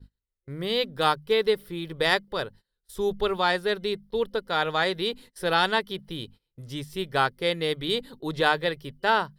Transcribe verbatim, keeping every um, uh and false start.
में गाह्कै दे फीडबैक पर सुपरवाइज़र दी तुर्त कारवाई दी सराह्‌ना कीती जिस्सी गाह्कै ने बी उजागर कीता।